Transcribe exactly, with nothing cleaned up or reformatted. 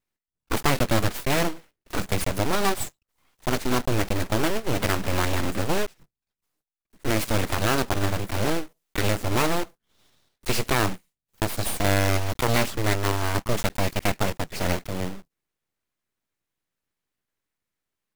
Αυτό είναι το τελευταίο αυτής της εβδομάδας. Θα τα ξαναπούμε την επόμενη για Grand Prix Miami βεβαίως. Να είστε όλοι καλά, να περνάτε όλοι καλά. Καλή εβδομάδα. Φυσικά θα σας ε, τολέσουμε να ακούσετε και τα υπόλοιπα επεισόδια του